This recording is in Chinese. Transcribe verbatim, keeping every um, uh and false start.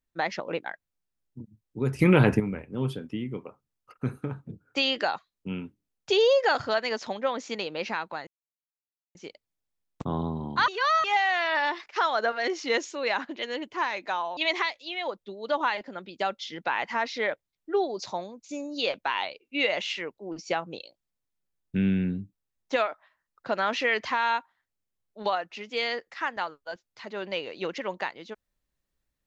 在手里边儿。不过听着还挺美，那我选第一个吧。第一个，嗯，第一个和那个从众心理没啥关系。哦，哎呦耶！看我的文学素养真的是太高，因为它因为我读的话也可能比较直白，它是露从今夜白，月是故乡明。嗯，就是可能是他，我直接看到的，他就那个有这种感觉，就